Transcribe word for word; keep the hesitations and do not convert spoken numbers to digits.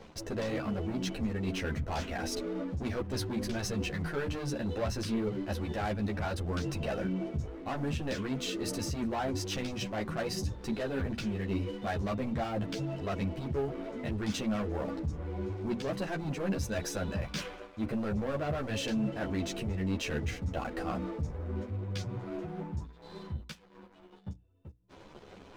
Today on the Reach Community Church podcast. We hope this week's message encourages and blesses you as we dive into God's Word together. Our mission at Reach is to see lives changed by Christ together in community by loving God, loving people, and reaching our world. We'd love to have you join us next Sunday. You can learn more about our mission at reach community church dot com.